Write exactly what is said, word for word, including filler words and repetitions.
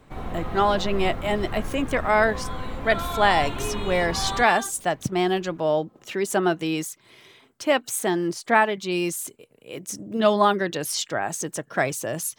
Acknowledging it. And I think there are s- red flags where stress that's manageable through some of these tips and strategies, it's no longer just stress, it's a crisis.